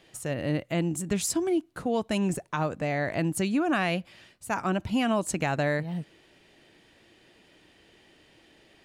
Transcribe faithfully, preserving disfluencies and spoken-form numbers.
And, and there's so many cool things out there. And so you and I sat on a panel together. Yeah.